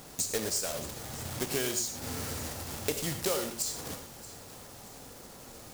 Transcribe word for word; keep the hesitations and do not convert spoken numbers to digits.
in the cell. Because if you don't,